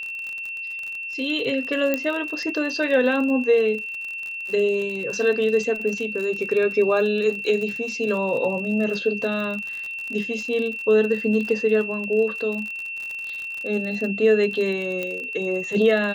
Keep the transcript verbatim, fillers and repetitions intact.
Sí, es que lo decía a propósito de eso que hablábamos de, de, o sea, lo que yo decía al principio, de que creo que igual es, es difícil o, o a mí me resulta difícil poder definir qué sería el buen gusto, en el sentido de que eh, sería